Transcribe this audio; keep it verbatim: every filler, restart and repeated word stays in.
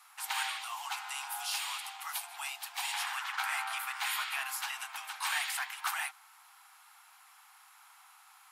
Even if I gotta slither through the cracks, I can crack.